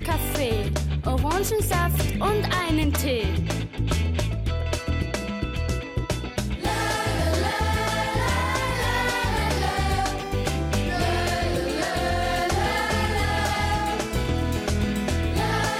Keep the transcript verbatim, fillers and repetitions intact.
Kaffee, Orangensaft und einen Tee.